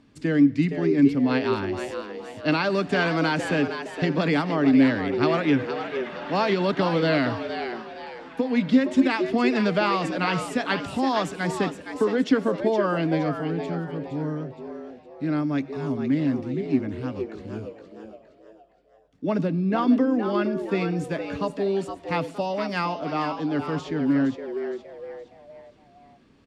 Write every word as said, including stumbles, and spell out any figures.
staring deeply into my eyes. And I looked at him and I said, hey, buddy, I'm already married. Why don't you, why don't you look over there? But we get to that point in the vows, and I said, I paused, and I said, for richer, for poorer. And they go, for richer, for poorer. You know, I'm like, oh, man, do you even have a clue? One of the number one things that couples have falling out about in their first year of marriage